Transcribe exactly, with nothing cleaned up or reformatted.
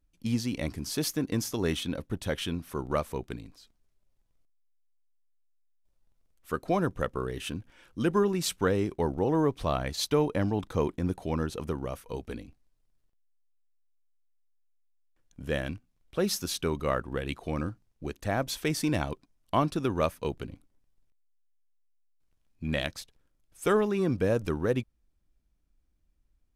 easy and consistent installation of protection for rough openings. For corner preparation, liberally spray or roller apply Stow Emerald Coat in the corners of the rough opening. Then, place the Stow Guard Ready corner, with tabs facing out, onto the rough opening. Next, thoroughly embed the Ready